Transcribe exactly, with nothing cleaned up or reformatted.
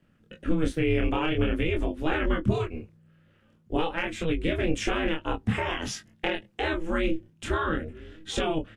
who is the embodiment of evil, Vladimir Putin, while actually giving China a pass at every turn. So